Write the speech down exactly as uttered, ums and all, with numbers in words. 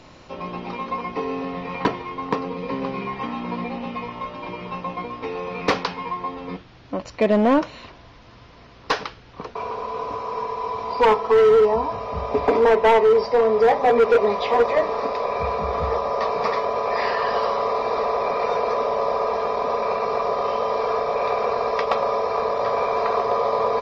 That's good enough. Clock radio. My battery is going dead. Let me get my charger.